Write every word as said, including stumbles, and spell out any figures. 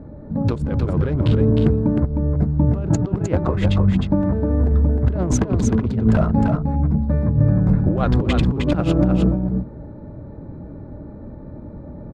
Dostęp do ręki. Bardzo dobrej jakości. Transport klienta. Łatwość. Łatwość.